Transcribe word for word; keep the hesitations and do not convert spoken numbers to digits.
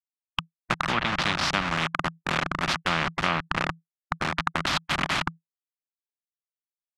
According to a summary, this diagram